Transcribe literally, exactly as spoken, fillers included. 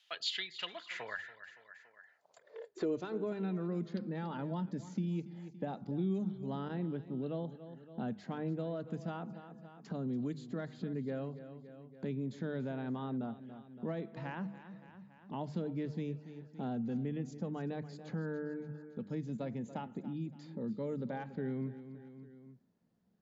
what streets to look for. So if I'm going on a road trip now, I want to see that blue line with the little uh, triangle at the top telling me which direction to go, making sure that I'm on the right path. Also, it gives me uh, the minutes till my next turn, the places I can stop to eat or go to the bathroom.